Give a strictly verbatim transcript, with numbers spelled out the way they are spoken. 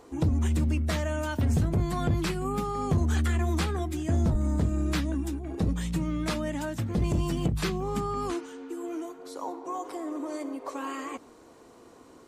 You'll be better off in someone new. I don't wanna be alone. You know it hurts me too. You look so broken when you cry.